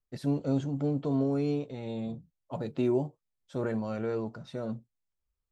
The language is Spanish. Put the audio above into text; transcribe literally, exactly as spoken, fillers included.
Es un, es un punto muy eh, objetivo sobre el modelo de educación.